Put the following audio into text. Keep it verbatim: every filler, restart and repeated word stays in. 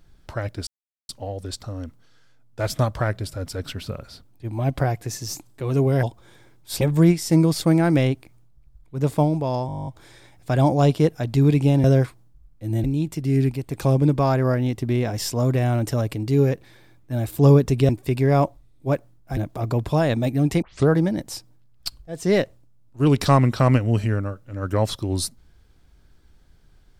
practice all this time. That's not practice, that's exercise. Dude, my practice is go to the warehouse. Every single swing I make with a foam ball, if I don't like it, I do it again. Another, and then I need to do to get the club in the body where I need it to be. I slow down until I can do it. Then I flow it together and figure out what I, I'll go play. I make it only take thirty minutes. That's it. Really common comment we'll hear in our in our golf schools.